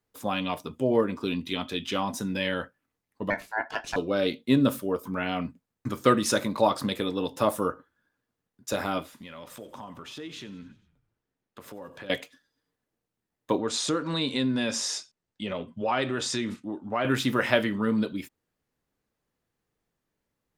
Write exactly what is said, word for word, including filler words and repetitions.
flying off the board, including Deontay Johnson there. We're about away in the fourth round. The thirty-second clocks make it a little tougher to have, you know, a full conversation before a pick. But we're certainly in this, you know, wide receiver, wide receiver heavy room that we